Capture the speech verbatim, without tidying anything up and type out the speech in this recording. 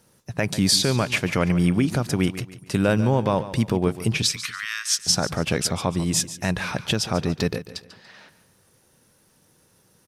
Thank you so much for joining me week after week to learn more about people with interesting careers, side projects or hobbies, and just how they did it.